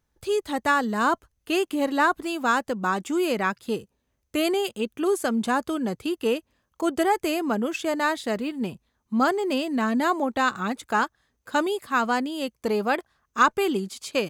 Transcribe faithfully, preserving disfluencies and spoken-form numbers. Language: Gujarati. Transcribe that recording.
થી થતા લાભ કે ગેરલાભની વાત બાજુએ રાખીએ, તેને એટલું સમજાતું નથી કે, કુદરતે મનુષ્યના શરીરને, મનને નાના મોટા આંચકા ખમી ખાવાની એક ત્રેવડ આપેલી જ છે.